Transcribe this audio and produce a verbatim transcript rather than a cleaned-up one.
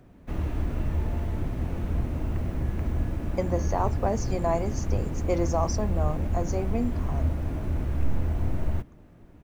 In the southwest United States, it is also known as a rincon.